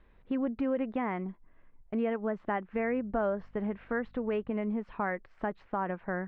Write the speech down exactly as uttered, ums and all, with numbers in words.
He would do it again, and yet it was that very boast that had first awakened in his heart such thought of her.